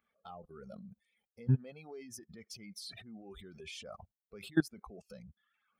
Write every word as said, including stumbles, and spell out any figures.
algorithm. In many ways, it dictates who will hear this show. But here's the cool thing.